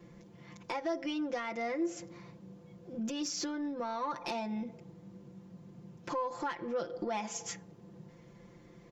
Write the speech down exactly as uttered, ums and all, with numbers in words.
Evergreen Gardens, Dishun Mall and Poh Huat Road West.